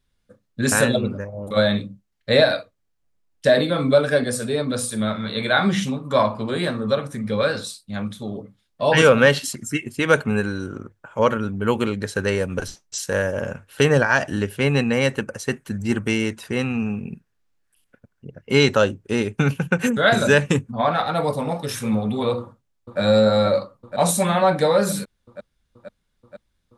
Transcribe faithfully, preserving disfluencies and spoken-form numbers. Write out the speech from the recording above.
لسه هل بالغه يعني. هي تقريبا بالغه جسديا، بس ما ما- يا جدعان مش نضج عقليا لدرجه الجواز يعني. انتوا اه بت... ايوه ماشي، سي- سي- سيبك من الحوار البلوغ الجسديا، بس آه، فين العقل؟ فين ان هي تبقى ست تدير بيت؟ فين؟ ايه طيب ايه؟ فعلا. ازاي؟ هو انا انا بتناقش في الموضوع ده. آه، اصلا انا الجواز